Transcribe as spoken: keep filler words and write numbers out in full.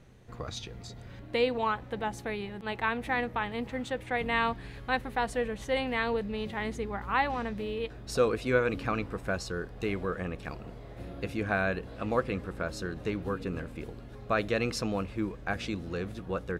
questions. They want the best for you. Like, I'm trying to find internships right now. My professors are sitting down with me trying to see where I want to be. So if you have an accounting professor, they were an accountant. If you had a marketing professor, they worked in their field. By getting someone who actually lived what they're